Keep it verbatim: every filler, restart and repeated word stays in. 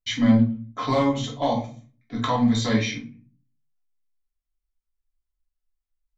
Ashman closed off the conversation.